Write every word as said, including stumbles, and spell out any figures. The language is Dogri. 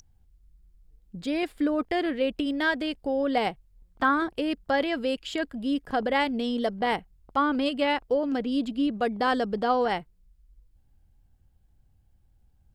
जे फ्लोटर रेटिना दे कोल ऐ, तां एह् पर्यवेक्षक गी खबरै नेईं लब्भै, भामें गै ओह् मरीज गी बड्डा लभदा होऐ।